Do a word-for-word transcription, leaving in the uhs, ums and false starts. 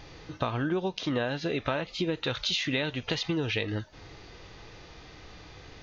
par l'urokinase et par l'activateur tissulaire du plasminogène.